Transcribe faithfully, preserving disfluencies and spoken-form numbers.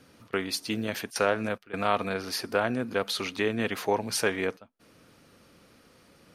провести неофициальное пленарное заседание для обсуждения реформы Совета.